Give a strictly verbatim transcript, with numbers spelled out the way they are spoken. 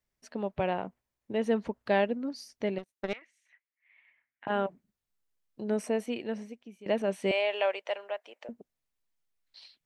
Es como para desenfocarnos del estrés. Ah, no sé si, no sé si quisieras hacerla ahorita en un ratito.